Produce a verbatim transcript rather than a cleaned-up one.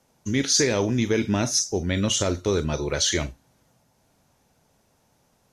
Consumirse a un nivel más o menos alto de maduración.